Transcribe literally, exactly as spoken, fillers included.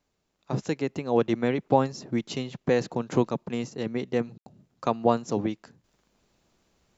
after getting our demerit points we changed pest control companies and made them come once a week